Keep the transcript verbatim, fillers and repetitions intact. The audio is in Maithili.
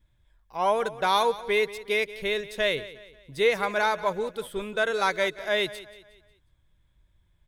आओर दाँव पैञ्चके खेल छै जे हमरा बहुत सुन्दर लागैत अछि।